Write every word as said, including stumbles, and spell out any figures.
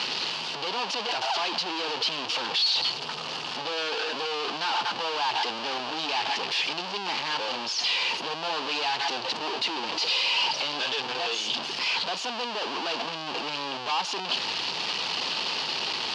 they don't take a fight to the other team first. They're, they're not proactive, they're reactive. Anything that happens, they're more reactive to, to it. And I didn't really... that's, that's something that, like, when, when Boston...